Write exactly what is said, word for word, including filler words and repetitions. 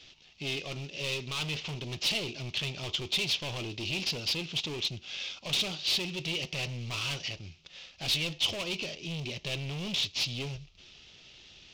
øh, og den er meget mere fundamental omkring autoritetsforholdet i det hele taget, selvforståelsen, og så selve det, at der er meget af dem. Altså jeg tror ikke egentlig, at der er nogen satire,